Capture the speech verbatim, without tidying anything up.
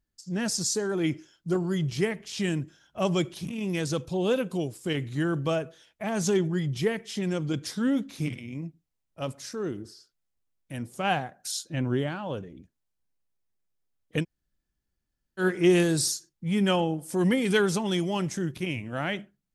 necessarily the rejection of a king as a political figure, but as a rejection of the true king of truth and facts and reality. And there is, you know, for me, there's only one true king, right?